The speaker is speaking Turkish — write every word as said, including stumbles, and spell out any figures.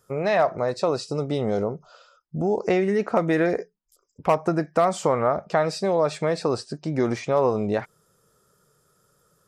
ne yapmaya çalıştığını bilmiyorum. Bu evlilik haberi patladıktan sonra kendisine ulaşmaya çalıştık ki görüşünü alalım diye.